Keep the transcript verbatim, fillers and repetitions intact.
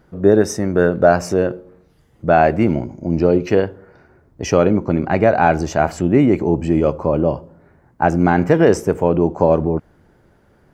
برسیم به بحث بعدیمون، اون جایی که اشاره میکنیم اگر ارزش افزوده یک ابژه یا کالا از منطق استفاده و کاربرد